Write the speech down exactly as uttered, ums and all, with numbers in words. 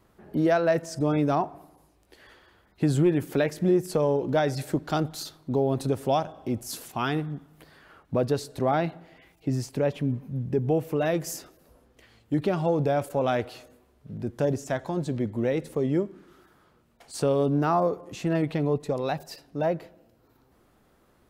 Yeah, let's going down. He's really flexible, so guys, if you can't go onto the floor, it's fine, but just try. He's stretching the both legs. You can hold there for like the thirty seconds, it'll be great for you. So now, Sheena, you can go to your left leg.